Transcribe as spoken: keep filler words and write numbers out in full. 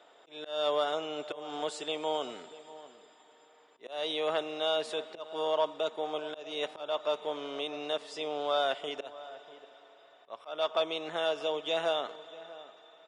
إلا وأنتم مسلمون. يا أيها الناس اتقوا ربكم الذي خلقكم من نفس واحدة وخلق منها زوجها